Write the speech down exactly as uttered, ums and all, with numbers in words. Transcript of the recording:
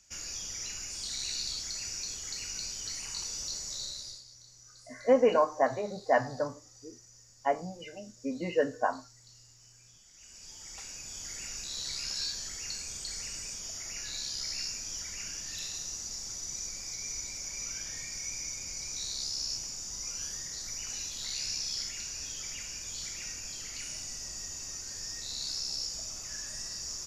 Révélant sa véritable identité, Ali jouit des deux jeunes femmes.